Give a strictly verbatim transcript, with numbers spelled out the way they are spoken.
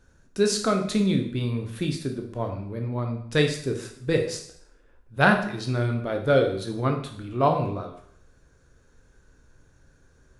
'Tis continue being feasted upon when one tasteth best. That is known by those who want to be long loved.